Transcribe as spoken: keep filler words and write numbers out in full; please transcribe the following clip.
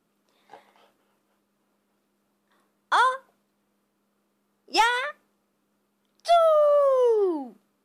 哦呀！